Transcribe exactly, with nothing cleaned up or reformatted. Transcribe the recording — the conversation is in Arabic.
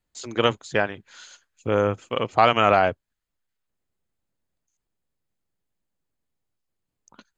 احسن جرافيكس يعني في في في عالم الالعاب.